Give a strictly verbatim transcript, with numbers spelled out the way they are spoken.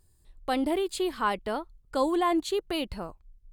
पंढरीची हाट कौलांची पेठ।